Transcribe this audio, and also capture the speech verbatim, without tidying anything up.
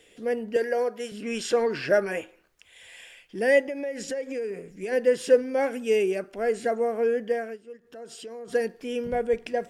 Semaine de l'an dix-huit cents jamais. L'un de mes aïeux vient de se marier après avoir eu des résultats intimes avec la